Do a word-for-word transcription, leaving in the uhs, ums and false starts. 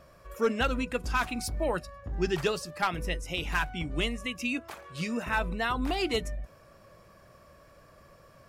for another week of talking sports with a dose of common sense. Hey, happy Wednesday to you. You have now made it